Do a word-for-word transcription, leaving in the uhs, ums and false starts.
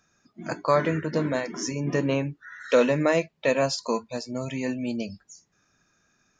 According to the magazine, the name "Ptolemaic terrascope" has no real meaning.